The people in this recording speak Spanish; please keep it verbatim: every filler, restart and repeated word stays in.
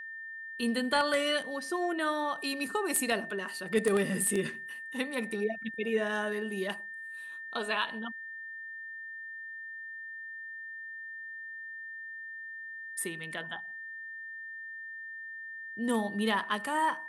Intentar leer es uno, y mi hobby es ir a la playa, ¿qué te voy a decir? Es mi actividad preferida del día. O sea, no. Sí, me encanta. No, mira, acá